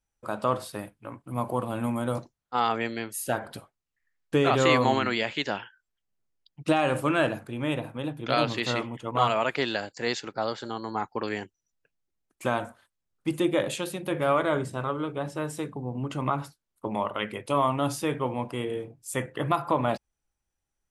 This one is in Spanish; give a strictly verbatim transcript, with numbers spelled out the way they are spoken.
catorce, no, no me acuerdo el número Ah, bien, bien. exacto. Ah, sí, Pero, más o menos mm, viejita. claro, fue una de las primeras. A mí las primeras Claro, me sí, sí. gustaron mucho No, la más. verdad que la tres o la catorce no, no me acuerdo bien. Claro. Viste que yo siento que ahora Bizarrap lo que hace hace como mucho más como requetón, no sé, como que se, es más comercial.